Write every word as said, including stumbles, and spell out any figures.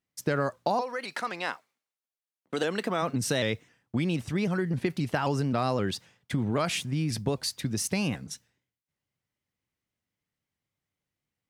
that are already coming out, for them to come out and say, we need three hundred fifty thousand dollars to rush these books to the stands.